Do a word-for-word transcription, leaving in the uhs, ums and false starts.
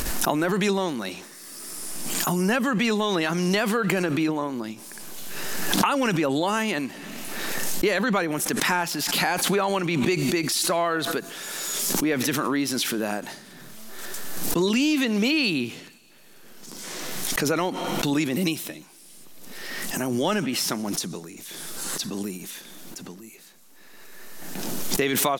I'll never be lonely. I'll never be lonely. I'm never going to be lonely. I want to be a lion. Yeah, everybody wants to pass as cats. We all want to be big, big stars, but we have different reasons for that. Believe in me, because I don't believe in anything. And I want to be someone to believe, to believe, to believe. David Foster